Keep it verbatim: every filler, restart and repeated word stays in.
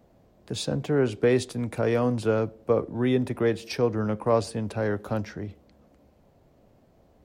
The center is based in Kayonza but reintegrates children across the entire country.